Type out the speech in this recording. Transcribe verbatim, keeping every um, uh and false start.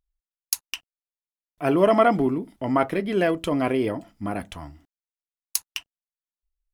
Aluora marambulu omakre gi lew tong' ariyo maratong'.